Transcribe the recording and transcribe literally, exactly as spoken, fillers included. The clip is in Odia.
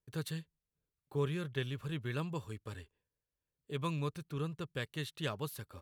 ସୁରକ୍ଷିତ ଯେ କୋରିଅର୍ ଡେଲିଭରି ବିଳମ୍ବ ହୋଇପାରେ, ଏବଂ ମୋତେ ତୁରନ୍ତ ପ୍ୟାକେଜ୍‌ଟି ଆବଶ୍ୟକ।